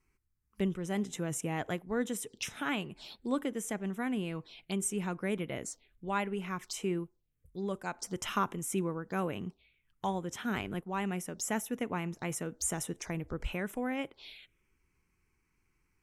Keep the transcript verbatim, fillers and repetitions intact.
been presented to us yet. Like, we're just trying. Look at the step in front of you and see how great it is. Why do we have to look up to the top and see where we're going all the time? Like, why am I so obsessed with it? Why am I so obsessed with trying to prepare for it?